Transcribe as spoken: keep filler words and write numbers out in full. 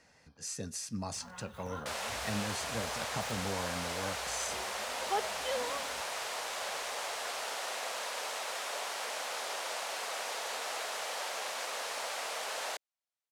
since Musk took over. And there's, there's a couple more in the works. What do